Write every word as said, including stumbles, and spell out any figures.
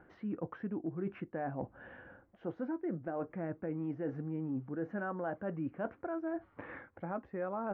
emisí oxidu uhličitého. Co se za ty velké peníze změní? Bude se nám lépe dýchat v Praze? Praha přijala